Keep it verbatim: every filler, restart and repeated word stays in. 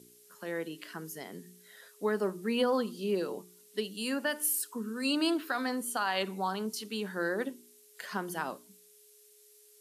clarity comes in, where the real you, the you that's screaming from inside, wanting to be heard, comes out.